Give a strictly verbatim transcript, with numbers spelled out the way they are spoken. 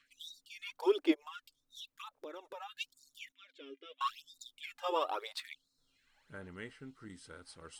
Whisky ની કુલ કિંમત લગભગ પરંપરાગત પર ચાલતા વાહનો જેટલી થવા આવી છે. Animation presets are